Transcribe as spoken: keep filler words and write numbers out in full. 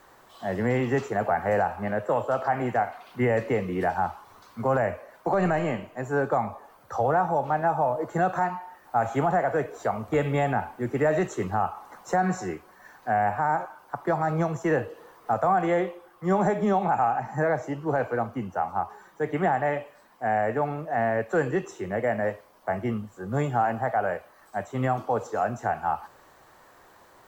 哎，因为这钱来管黑啦，免得做事叛逆在你的店里了哈。不过嘞，不管什么原因，还是讲头然好，慢然好，一听到攀啊，希望大家做上见面啦，尤其你这钱哈，暂时呃，他他比较用心的啊，当然你用很用啦哈，那个心路还非常紧张哈，所以今日系呢，呃，用呃做这钱那个呢，环境之内哈，大家嘞啊尽量保持安全哈。